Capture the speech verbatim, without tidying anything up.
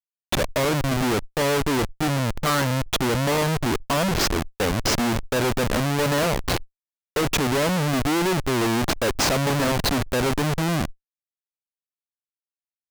to argue the equality of humankind to a man who honestly thinks he is better than anyone else, or to one who really believes that someone else is better than he.